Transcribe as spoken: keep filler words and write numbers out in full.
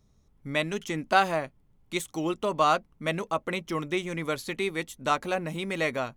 ਮੈਨੂੰ ਚਿੰਤਾ ਹੈ ਕਿ ਸਕੂਲ ਤੋਂ ਬਾਅਦ ਮੈਨੂੰ ਆਪਣੀ ਚੁਣਦੀ ਯੂਨੀਵਰਸਿਟੀ ਵਿੱਚ ਦਾਖਲਾ ਨਹੀਂ ਮਿਲੇਗਾ।